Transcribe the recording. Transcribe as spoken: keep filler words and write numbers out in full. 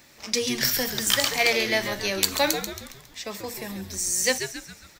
جايين خفاف بزاف على لي لافا ديالكم. شوفوا فيهم بزاف